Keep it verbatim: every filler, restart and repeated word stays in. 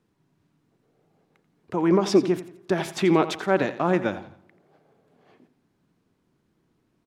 But we mustn't give death too much credit either.